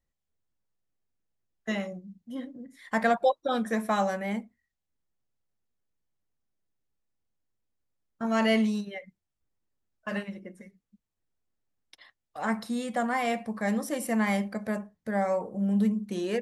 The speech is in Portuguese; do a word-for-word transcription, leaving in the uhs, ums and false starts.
Tem. Aquela portão que você fala, né? Amarelinha. Laranja, quer dizer. Aqui tá na época, eu não sei se é na época para para o mundo inteiro.